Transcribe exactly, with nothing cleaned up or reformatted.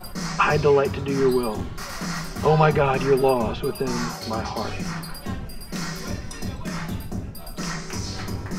I delight to do your will. Oh my God, your law is within my heart.